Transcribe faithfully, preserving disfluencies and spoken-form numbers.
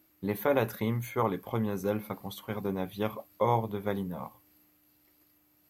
Les Falathrim furent les premiers elfes à construire des navires hors de Valinor.